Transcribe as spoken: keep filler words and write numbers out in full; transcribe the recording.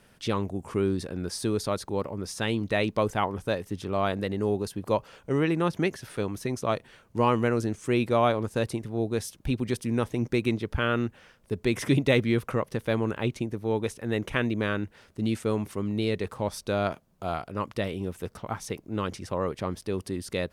Jungle Cruise and the Suicide Squad on the same day, both out on the thirtieth of July. And then in August, we've got a really nice mix of films. Things like Ryan Reynolds in Free Guy on the thirteenth of August, People Just Do Nothing Big in Japan, the big screen debut of Corrupt F M on the eighteenth of August, and then Candyman, the new film from Nia DaCosta, uh, an updating of the classic nineties horror, which I'm still too scared